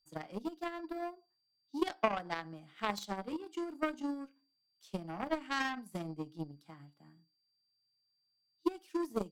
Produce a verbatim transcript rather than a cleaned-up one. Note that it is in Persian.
مزرعه گندم یه عالمه حشره جور و جور کنار هم زندگی می‌کردن. یک روز